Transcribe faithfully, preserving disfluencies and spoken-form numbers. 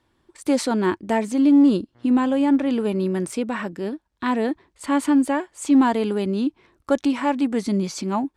स्टेशना दार्जिलिंनि Himalayan रेलवेनि मोनसे बाहागो आरो सा सानजा सीमा रेलवेनि कटिहार डिवीजननि सिङाव।